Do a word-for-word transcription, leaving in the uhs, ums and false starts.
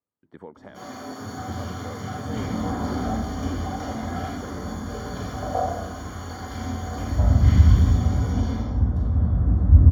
till folks hem.